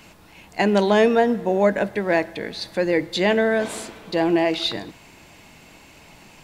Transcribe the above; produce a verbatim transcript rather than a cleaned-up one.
and the Lumen Board of Directors for their generous donation.